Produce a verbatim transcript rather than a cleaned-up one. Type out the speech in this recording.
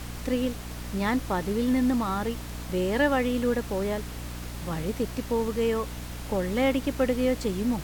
രാത്രിയിൽ ഞാൻ പതിവിൽ നിന്ന് മാറി വേറെ വഴിയിലൂടെ പോയാൽ വഴി തെറ്റിപ്പോവുകയോ കൊള്ളയടിക്കപ്പെടുകയോ ചെയ്യുമോ?